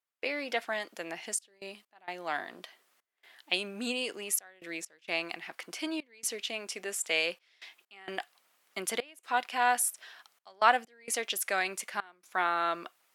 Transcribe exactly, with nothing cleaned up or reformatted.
very different than the history that I learned. I immediately started researching and have continued researching to this day, and in today's podcast, a lot of the research is going to come from